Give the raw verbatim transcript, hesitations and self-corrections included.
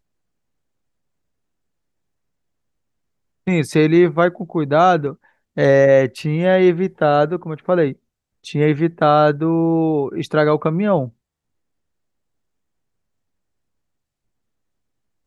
Sim, se ele vai com cuidado, é, tinha evitado, como eu te falei, tinha evitado estragar o caminhão.